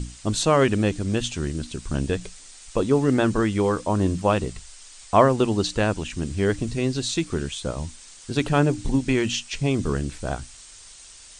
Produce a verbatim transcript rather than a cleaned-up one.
I'm sorry to make a mystery, Mister Prendick, but you'll remember you're uninvited. Our little establishment here contains a secret or so. There's a kind of Bluebeard's chamber, in fact.